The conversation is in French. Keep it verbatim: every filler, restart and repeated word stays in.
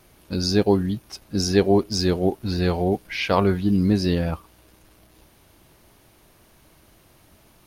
zéro huit zéro zéro zéro Charleville-Mézières